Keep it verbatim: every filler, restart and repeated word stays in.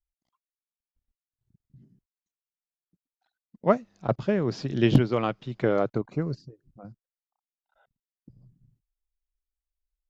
Ouais, après aussi, les Jeux Olympiques euh, à Tokyo aussi. Ouais.